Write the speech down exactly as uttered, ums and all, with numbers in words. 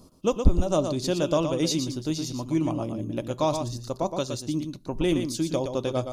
Lõppev nädal tõi selle talve esimese tõsisema külmalaine, millega kaasnesid ka pakkasest tingitud probleemid sõiduautodega